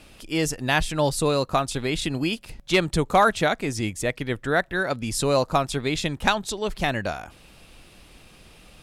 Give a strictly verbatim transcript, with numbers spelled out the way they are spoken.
is National Soil Conservation Week. Jim Tokarczuk is the Executive Director of the Soil Conservation Council of Canada.